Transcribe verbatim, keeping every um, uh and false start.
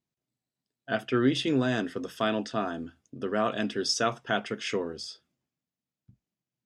After reaching land for the final time, the route enters South Patrick Shores.